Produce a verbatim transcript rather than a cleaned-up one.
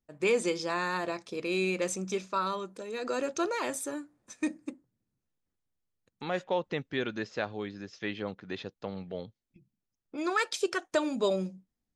A desejar, a querer, a sentir falta. E agora eu tô nessa. Mas qual o tempero desse arroz, desse feijão que deixa tão bom? Não é que fica tão bom.